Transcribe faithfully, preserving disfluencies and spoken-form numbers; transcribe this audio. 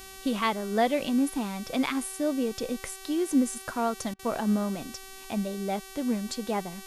He had a letter in his hand and asked Sylvia to excuse Missus Carleton for a moment, and they left the room together.